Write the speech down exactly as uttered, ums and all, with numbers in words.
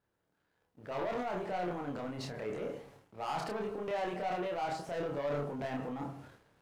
Governor అధికారులు మనం గమనించినట్టయితే రాష్ట్రపతికి ఉండే అధికారాలే రాష్ట్ర స్థాయిలో గవర్నర్కు ఉంటాయనుకున్నాం.